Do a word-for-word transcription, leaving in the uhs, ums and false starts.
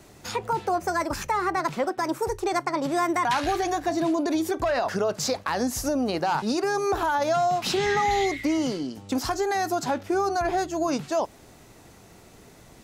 할 것도 없어가지고 하다 하다가 별것도 아닌 후드티를 갖다가 리뷰한다 라고 생각하시는 분들이 있을 거예요. 그렇지 않습니다. 이름하여 필로우 D. 지금 사진에서 잘 표현을 해주고 있죠.